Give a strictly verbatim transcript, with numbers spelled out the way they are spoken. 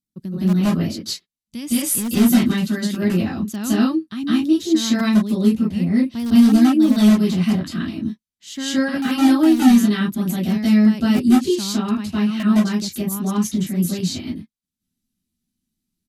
spoken language. This, this isn't my first rodeo, so, so I'm making, making sure I'm fully prepared by learning the language ahead of time. Sure, sure I know I can use an app once I get there, but you'd be shocked by how much gets lost in translation.